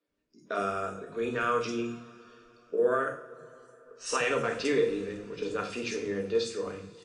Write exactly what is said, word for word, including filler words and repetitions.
uh, green algae, or cyanobacteria even, which is not featured here in this drawing.